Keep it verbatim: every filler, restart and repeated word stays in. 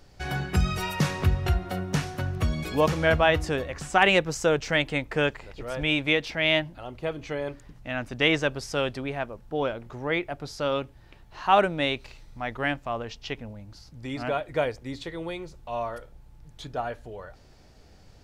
Welcome everybody to an exciting episode of Tran Can Cook. That's it's right. me, Viet Tran. And I'm Kevin Tran. And on today's episode, do we have a boy, a great episode, how to make my grandfather's chicken wings. These right? guys, guys, these chicken wings are to die for.